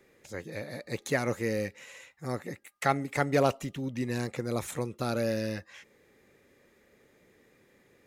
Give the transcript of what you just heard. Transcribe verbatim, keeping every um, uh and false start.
È, è chiaro che, no, che cambi, cambia l'attitudine anche nell'affrontare